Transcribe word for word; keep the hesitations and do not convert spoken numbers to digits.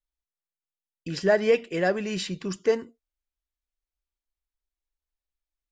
Hizlariek erabili zituzten